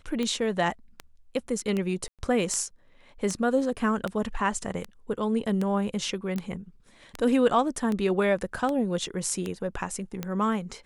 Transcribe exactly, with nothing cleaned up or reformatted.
pretty sure that, if this interview took place, his mother's account of what passed at it would only annoy and chagrin him, though he would all the time be aware of the coloring which it received by passing through her mind.